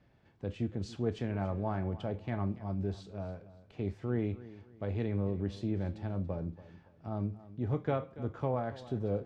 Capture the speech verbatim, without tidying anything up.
that you can switch in and out of line, which I can on, on this uh, K three by hitting the receive antenna button. Um, you hook up the coax to the